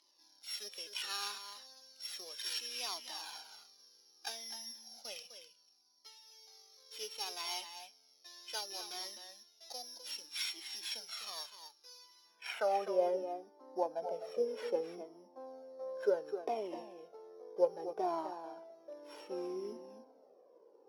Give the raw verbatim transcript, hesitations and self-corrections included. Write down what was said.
赐给他所需要的恩惠。接下来，让我们恭请慈济圣号，收敛我们的心神，准备我们的祈